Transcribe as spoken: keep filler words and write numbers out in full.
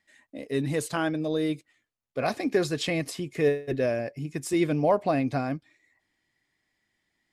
in his time in the league, but I think there's the chance he could uh, he could see even more playing time.